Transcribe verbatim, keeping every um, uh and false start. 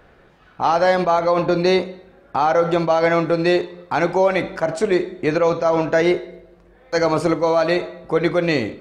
ఆదాయం బాగా ఉంటుంది, ఆరోగ్యం బాగానే ఉంటుంది, అనుకోని ఖర్చులు ఎదురవుతూ ఉంటాయి. మసులుకోవాలి. కొన్ని కొన్ని